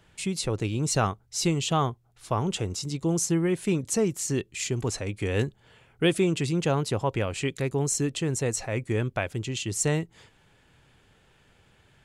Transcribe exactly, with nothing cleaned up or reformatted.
需求的影响，线上房产经纪公司 Redfin 再次宣布裁员。Redfin 执行长九号表示，该公司正在裁员百分之十三。